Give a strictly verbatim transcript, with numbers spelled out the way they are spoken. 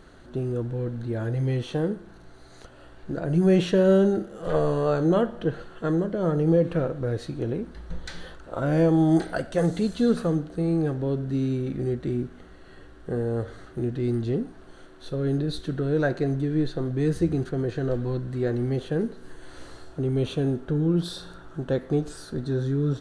about the animation. The animation, uh, I'm not I'm not an animator basically. I am I can teach you something about the Unity uh, Unity engine. So in this tutorial I can give you some basic information about the animation animation tools and techniques which is used